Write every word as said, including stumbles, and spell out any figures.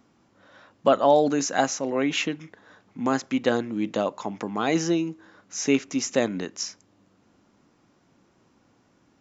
But all this acceleration must be done without compromising safety standards.